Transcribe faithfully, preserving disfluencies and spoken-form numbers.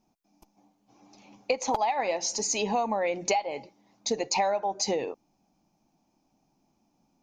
It's hilarious to see Homer indebted to the Terrible Two.